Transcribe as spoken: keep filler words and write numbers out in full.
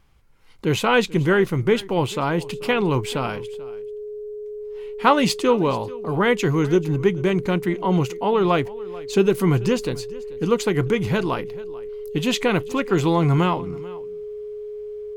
Their size can vary from baseball size to cantaloupe size. Hallie Stillwell, a rancher who has lived in the Big Bend country almost all her life, said that from a distance, it looks like a big headlight. It just kind of flickers along the mountain.